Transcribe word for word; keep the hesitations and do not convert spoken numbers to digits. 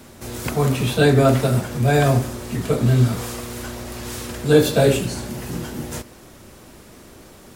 What did you say about the valve you're putting in the lift station?